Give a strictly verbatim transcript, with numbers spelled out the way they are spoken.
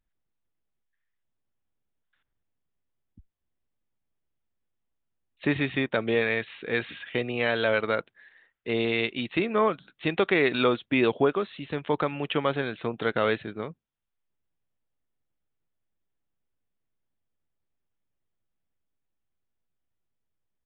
Sí, sí, sí, también es, es genial, la verdad. Eh, y sí, no, siento que los videojuegos sí se enfocan mucho más en el soundtrack a veces, ¿no?